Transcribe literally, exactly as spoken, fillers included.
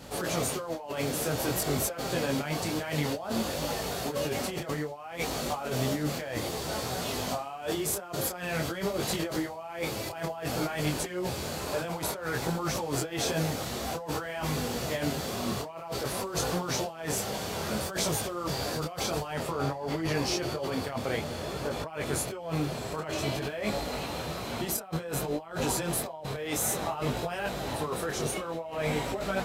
Commercial store welding since its inception in nineteen ninety-one with the T W I out of the U K. Uh, E S O B signed an agreement with T W I, finalized in ninety-two, and then we started a commercialization program and brought out the first commercialized friction stir production line for a Norwegian shipbuilding company. The product is still in production today. E S O B is the largest install base on the planet for friction stir welding equipment.